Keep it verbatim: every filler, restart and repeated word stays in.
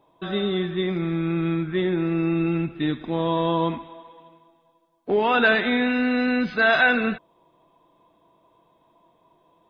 عزيز ذي انتقام ولئن سألت